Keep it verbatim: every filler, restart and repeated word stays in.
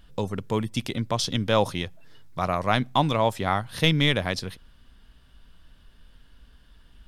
over de politieke impasse in België, waar al ruim anderhalf jaar geen meerderheidsregering